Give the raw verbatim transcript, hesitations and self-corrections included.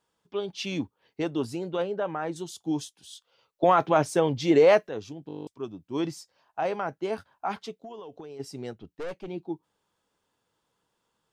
plantio, reduzindo ainda mais os custos. Com a atuação direta junto aos produtores, a Emater articula o conhecimento técnico